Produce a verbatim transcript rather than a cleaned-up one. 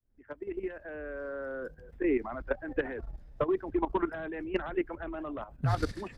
الانتخابيه هي سي معناتها انتهت. تويكم كما يقولوا الاعلاميين عليكم امان الله. قاعده مش